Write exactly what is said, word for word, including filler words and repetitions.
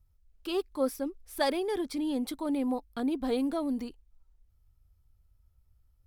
Cake కోసం సరైన రుచిని ఎంచుకోనేమో అని భయంగా ఉంది.